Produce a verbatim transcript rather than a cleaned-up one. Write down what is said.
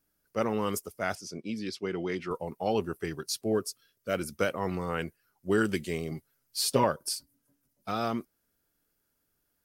BetOnline is the fastest and easiest way to wager on all of your favorite sports. That is BetOnline, where the game starts. Um,